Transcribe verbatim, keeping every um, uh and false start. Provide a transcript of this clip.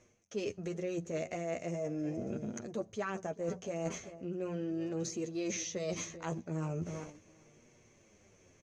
che vedrete è ehm, doppiata perché non, non si riesce a, a